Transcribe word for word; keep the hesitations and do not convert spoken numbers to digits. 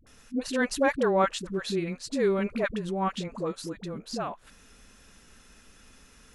Mister Inspector watched the proceedings too and kept his watching closely to himself.